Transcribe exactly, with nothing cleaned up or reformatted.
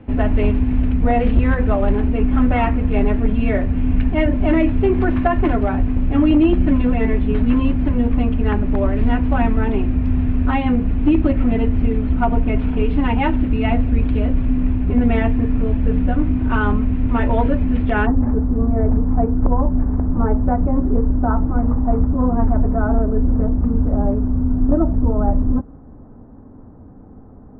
that they read a year ago, and they come back again every year. And, and I think we're stuck in a rut, and we need some new energy. We need some new thinking on the board, and that's why I'm running. I am deeply committed to public education. I have to be. I have three kids in the Madison school system. Um, my oldest is John, who's a senior at East High School. My second is a sophomore at East High School, and I have a daughter, Elizabeth, who's a middle school at